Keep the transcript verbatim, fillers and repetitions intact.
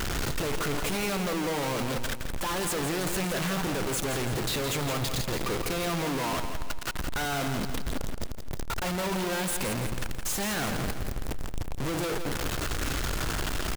play croquet on the lawn. That is a real thing that happened at this wedding. The children wanted to play croquet on the lawn. Um, I know you're asking, Sam, were there...